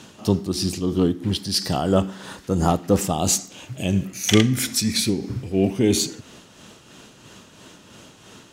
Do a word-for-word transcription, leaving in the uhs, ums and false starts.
und das ist logarithmisch die Skala, dann hat er fast ein fünfzig so hohes